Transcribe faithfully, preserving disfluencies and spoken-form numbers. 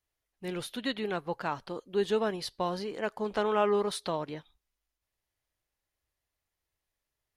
Nello studio di un avvocato, due giovani sposi raccontano la loro storia.